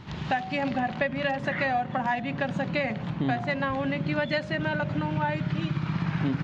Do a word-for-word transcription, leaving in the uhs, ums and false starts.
ताकि हम घर पे भी रह सके और पढ़ाई भी कर सके। पैसे ना होने की वजह से मैं लखनऊ आई थी।